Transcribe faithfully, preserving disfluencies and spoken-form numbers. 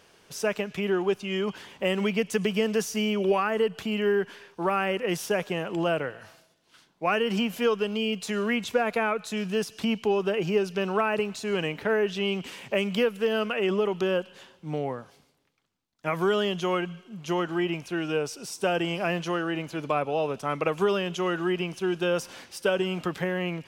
Second Peter with you, and we get to begin to see, why did Peter write a second letter? Why did he feel the need to reach back out to this people that he has been writing to and encouraging and give them a little bit more? I've really enjoyed enjoyed reading through this, studying. I enjoy reading through the Bible all the time, but I've really enjoyed reading through this, studying, preparing